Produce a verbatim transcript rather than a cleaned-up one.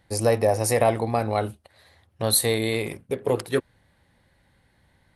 Entonces la idea es hacer algo manual. No sé, de pronto yo